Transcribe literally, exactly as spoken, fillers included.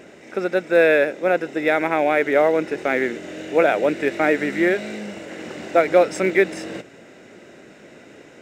Because I did the, when I did the Yamaha Y B R one twenty-five, what, one twenty-five review, that got some good